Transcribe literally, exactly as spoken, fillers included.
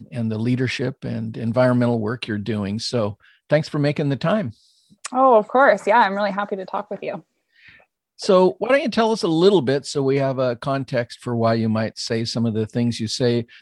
and the leadership and environmental work you're doing. So thanks for making the time. Oh, of course. Yeah, I'm really happy to talk with you. So why don't you tell us a little bit so we have a context for why you might say some of the things you say.